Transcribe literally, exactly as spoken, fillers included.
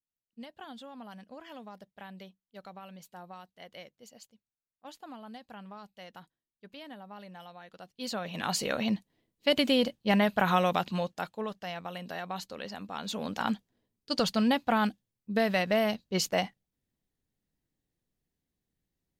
Nebra on suomalainen urheiluvaatebrändi, joka valmistaa vaatteet eettisesti. Ostamalla Nebran vaatteita jo pienellä valinnalla vaikutat isoihin asioihin. Fetitid ja Nebra haluavat muuttaa kuluttajien valintoja vastuullisempaan suuntaan. Tutustu Nebraan double-u double-u double-u piste